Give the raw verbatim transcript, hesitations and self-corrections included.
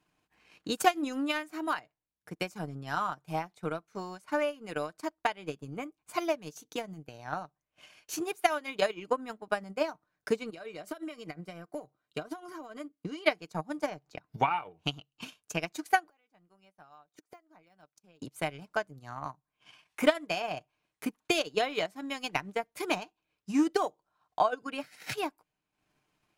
이천육 년 삼월, 그때 저는요, 대학 졸업 후 사회인으로 첫 발을 내딛는 설렘의 시기였는데요. 신입사원을 열일곱 명 뽑았는데요. 그중 열여섯 명이 남자였고 여성사원은 유일하게 저 혼자였죠. 와우! 제가 축산과를 전공해서 축산 관련 업체에 입사를 했거든요. 그런데 그때 열여섯 명의 남자 틈에 유독 얼굴이 하얗고